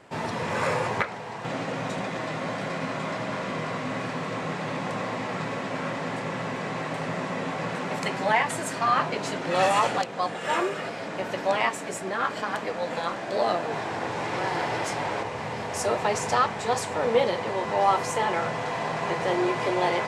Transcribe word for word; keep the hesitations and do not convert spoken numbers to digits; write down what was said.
If the glass is hot, it should blow out like bubble gum. If the glass is not hot, it will not blow. Right. So if I stop just for a minute, it will go off center, but then you can let it